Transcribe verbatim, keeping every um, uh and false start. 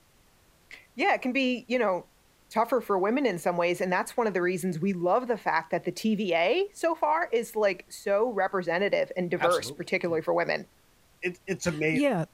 Yeah, it can be, you know, tougher for women in some ways, and that's one of the reasons we love the fact that the T V A so far is, like, so representative and diverse, Absolutely. particularly for women. It, it's amazing. Yeah.